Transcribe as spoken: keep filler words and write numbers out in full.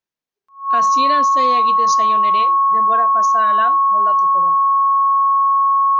Hasieran zaila egiten zaion ere, denbora pasa ahala moldatuko da.